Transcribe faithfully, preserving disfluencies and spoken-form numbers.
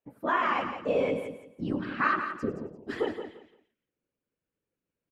The flag is you have to.